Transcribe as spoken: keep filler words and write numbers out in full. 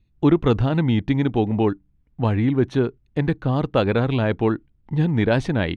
ഒരു പ്രധാന മീറ്റിംഗിന് പോകുമ്പോൾ വഴിയിൽ വച്ച് എന്റെ കാർ തകരാറിലായപ്പോൾ ഞാൻ നിരാശനായി.